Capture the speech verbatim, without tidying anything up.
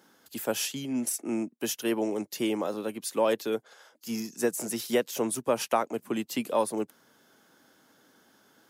die verschiedensten Bestrebungen und Themen. Also da gibt es Leute, die setzen sich jetzt schon super stark mit Politik aus und mit